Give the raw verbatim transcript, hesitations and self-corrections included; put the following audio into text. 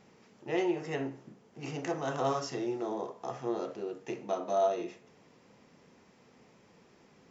then you can you can come my house and you know ask her to take baba if